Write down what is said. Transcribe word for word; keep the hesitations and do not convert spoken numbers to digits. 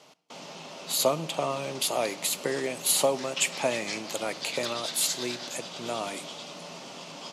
Sometimes I experience so much pain that I cannot sleep at night.